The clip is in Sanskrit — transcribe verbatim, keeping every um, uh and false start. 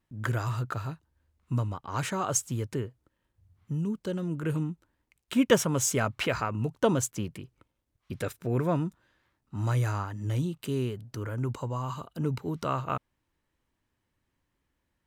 ग्राहकः "मम आशा अस्ति यत् नूतनं गृहं कीटसमस्याभ्यः मुक्तम् अस्तीति । इतः पूर्वं मया नैके दुरनुभवाः अनुभूताः"।